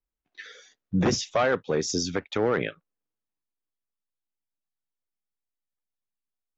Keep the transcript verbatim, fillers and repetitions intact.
This fireplace is Victorian.